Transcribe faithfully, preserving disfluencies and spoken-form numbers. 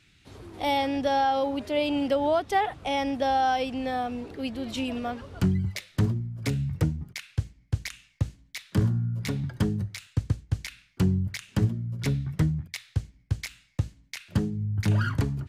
and uh, we train in the water and uh, in, um, we do gym.